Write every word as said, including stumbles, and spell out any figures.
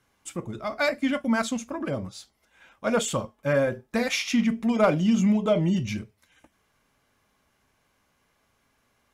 Aqui já começam os problemas. Olha só, é, teste de pluralismo da mídia.